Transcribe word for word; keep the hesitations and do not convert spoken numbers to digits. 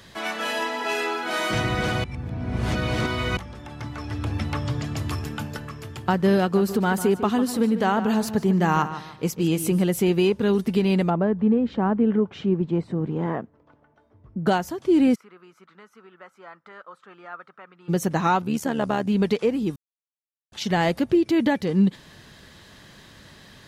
අද අගෝස්තු මාසයේ පහළොස් වෙනිදා බ්‍රහස්පතින්දා එස් බී එස් සිංහල සේවයේ ප්‍රවෘත්ති ගෙනෙන මම දිනේෂා දිල්රුක්ෂී විජේසූරිය. ගාසා තීරයේ සිරවී සිටින සිවිල් වැසියන්ට ඕස්ට්‍රේලියාවට පැමිණීම සඳහා වීසා ලබා දීමට එරෙහිව නායක පීටර් ඩටන්